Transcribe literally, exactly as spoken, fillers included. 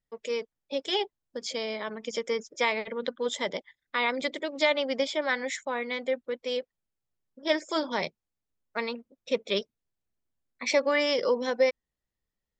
ওকে থেকে হচ্ছে আমাকে যাতে জায়গাটার মতো পৌঁছায় দেয়। আর আমি যতটুকু জানি বিদেশের মানুষ ফরেনারদের প্রতি হেল্পফুল হয় অনেক ক্ষেত্রেই। আশা করি ওভাবে